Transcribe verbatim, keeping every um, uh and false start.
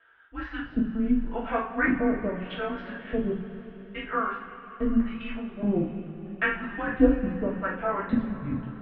Wisdom supreme, oh how great art thou showest to me, in earth, and in the evil world, and with what justice doth thy power distribute.